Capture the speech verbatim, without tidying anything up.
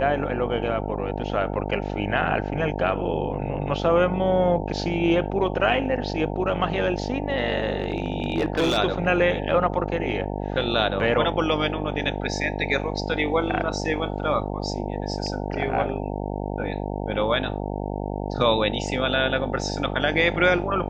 ya es lo, es lo que queda por ver, tú sabes, porque al final, al fin y al cabo, no, no sabemos que si es puro tráiler, si es pura magia del cine y el producto claro. final es, es una porquería. Claro, pero bueno, por lo menos uno tiene el presidente que Rockstar igual claro. hace buen trabajo, así que en ese sentido claro. igual está bien. Pero bueno, estuvo buenísima la, la conversación, ojalá que pruebe alguno de los